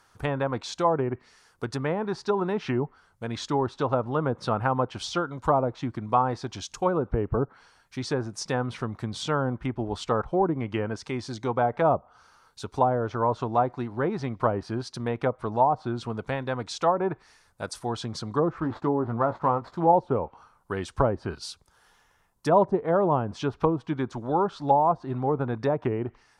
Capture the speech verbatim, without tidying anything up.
The pandemic started, but demand is still an issue. Many stores still have limits on how much of certain products you can buy, such as toilet paper. She says it stems from concern people will start hoarding again as cases go back up. Suppliers are also likely raising prices to make up for losses when the pandemic started. That's forcing some grocery stores and restaurants to also raise prices. Delta Airlines just posted its worst loss in more than a decade.